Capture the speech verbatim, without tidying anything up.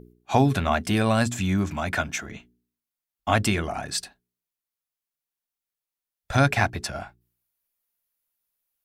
Hold an idealized view of my country. Idealized. Per capita.